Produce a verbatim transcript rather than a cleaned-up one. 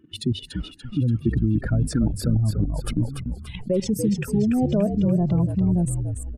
Wichtig, damit wir genügend Kalzium und Zellnahrung aufnehmen. Welche Symptome deuten denn darauf hin, dass